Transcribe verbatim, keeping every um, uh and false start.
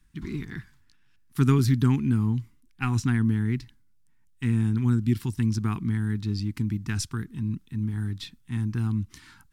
to be here. For those who don't know, Alice and I are married. And one of the beautiful things about marriage is you can be desperate in, in marriage. And um,